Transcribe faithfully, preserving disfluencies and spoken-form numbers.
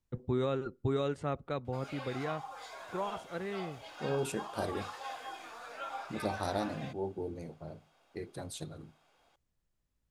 Puyol Puyol साहब का बहुत ही बढ़िया क्रॉस। अरे ओ शिट, हार गया। मतलब हारा नहीं, वो गोल नहीं हो पाया। एक चांस चला गया।